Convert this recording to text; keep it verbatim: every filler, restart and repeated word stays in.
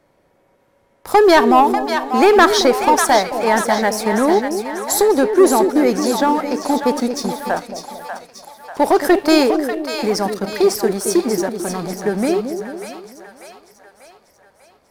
Premièrement, les marchés français et internationaux sont de plus en plus exigeants et compétitifs. Pour recruter, les entreprises sollicitent des apprenants diplômés